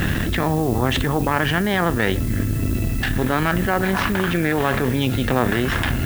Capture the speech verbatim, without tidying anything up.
Eu acho que roubaram a janela, velho. Vou dar uma analisada nesse vídeo meu lá que eu vim aqui aquela vez.